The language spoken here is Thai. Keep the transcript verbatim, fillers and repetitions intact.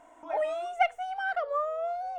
อุ้ยเซ็กซี่มากอะมึง